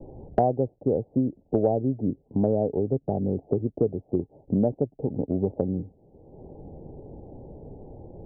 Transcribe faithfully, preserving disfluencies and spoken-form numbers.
ꯑꯥꯒꯁ꯭ꯠꯀꯤ ꯑꯁꯤ ꯄꯨꯋꯥꯔꯤꯒꯤ ꯃꯌꯥꯏ ꯑꯣꯏꯕ ꯇꯥꯃꯤꯜ ꯁꯥꯍꯤꯇ꯭ꯌꯗꯁꯨ ꯃꯁꯛ ꯊꯣꯛꯅ ꯎꯕ ꯐꯪꯏ꯫